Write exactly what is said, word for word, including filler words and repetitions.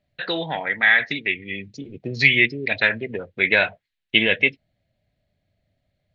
câu hỏi mà chị phải chị phải tư duy ấy chứ làm sao em biết được, được chưa? Thì bây giờ tiếp